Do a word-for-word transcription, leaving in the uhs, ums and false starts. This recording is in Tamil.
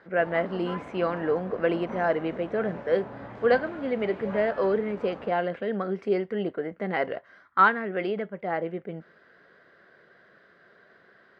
பிரதமர் லீ சியான் லூங் வெளியிட்ட அறிவிப்பை தொடர்ந்து உலகமெங்கிலும் இருக்கின்ற ஓரின சேர்க்கையாளர்கள் மகிழ்ச்சியில் துள்ளி குதித்தனர். ஆனால் வெளியிடப்பட்ட அறிவிப்பின்